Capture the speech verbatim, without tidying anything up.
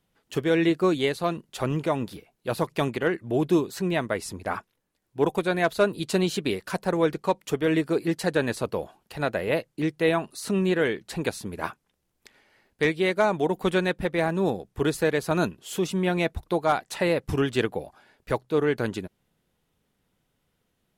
조별리그 예선 전 경기에 여섯 경기를 모두 승리한 바 있습니다. 모로코전에 앞선 이천이십이 카타르 월드컵 조별리그 일 차전에서도 캐나다의 일 대 영 승리를 챙겼습니다. 벨기에가 모로코전에 패배한 후 브뤼셀에서는 수십 명의 폭도가 차에 불을 지르고 벽돌을 던지는